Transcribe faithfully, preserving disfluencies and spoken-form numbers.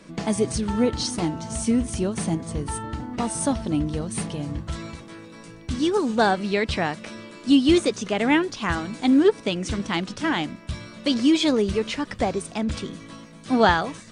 as its rich scent soothes your senses while softening your skin. You love your truck. You use it to get around town and move things from time to time. But usually your truck bed is empty. Well,